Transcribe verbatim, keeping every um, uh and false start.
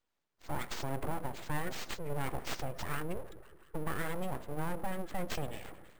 For example, the first United States Army and the Army of Northern Virginia.